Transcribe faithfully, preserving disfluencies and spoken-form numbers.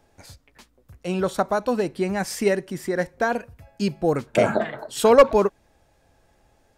En los zapatos de quién Asier quisiera estar y por qué. Solo por